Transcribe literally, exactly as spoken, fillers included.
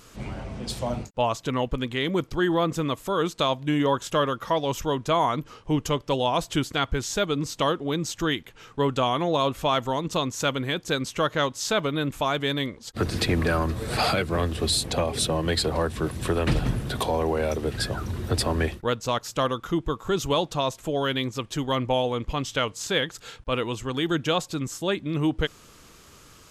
It's fun. Boston opened the game with three runs in the first off New York starter Carlos Rodon, who took the loss to snap his seven-start win streak. Rodon allowed five runs on seven hits and struck out seven in five innings. Put the team down five runs was tough, so it makes it hard for, for them to, to claw their way out of it, so that's on me. Red Sox starter Cooper Criswell tossed four innings of two-run ball and punched out six, but it was reliever Justin Slayton who picked